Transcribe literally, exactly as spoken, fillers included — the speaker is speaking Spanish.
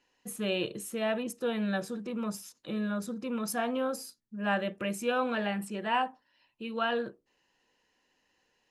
Se, se ha visto en los últimos, en los últimos años la depresión o la ansiedad. Igual